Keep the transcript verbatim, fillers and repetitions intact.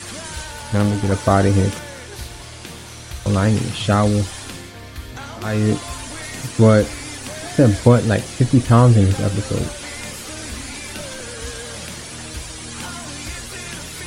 Now I'm gonna get up out of here. Hold on, I need a shower. I but I said but like fifty times in this episode.